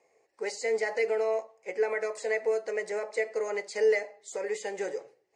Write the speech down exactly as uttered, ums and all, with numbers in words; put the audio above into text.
Question જાતે ગણો એટલા માટે ઓપ્શન આપ્યો, તમે જવાબ ચેક કરો અને છેલ્લે સોલ્યુશન જોજો।